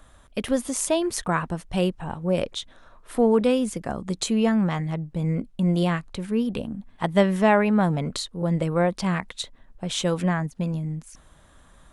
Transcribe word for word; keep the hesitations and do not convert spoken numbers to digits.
It was the same scrap of paper which, four days ago, the two young men had been in the act of reading, at the very moment when they were attacked by Chauvelin's minions.